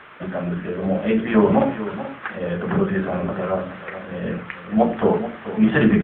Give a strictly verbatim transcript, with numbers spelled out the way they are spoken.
なんですけれども、エイチビーオー の、えー、とプロデューサーの方が、えー、もっと見せるべき